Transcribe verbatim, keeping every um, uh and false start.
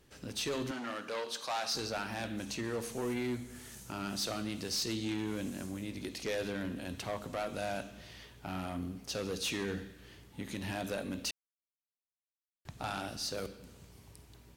the children or adults classes, I have material for you. Uh, so I need to see you, and, and we need to get together and, and talk about that, um, so that you're you can have that material. Uh, so